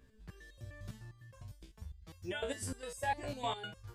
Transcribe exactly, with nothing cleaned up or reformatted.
No, this is the second one.